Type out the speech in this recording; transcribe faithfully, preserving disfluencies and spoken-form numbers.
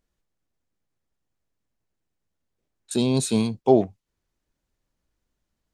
Sim, sim. Pô,